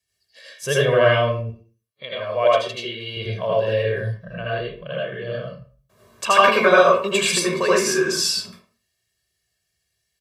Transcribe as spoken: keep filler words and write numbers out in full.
sitting around, you know, watching T V all day or, or night, whatever you're doing. Talking about interesting places.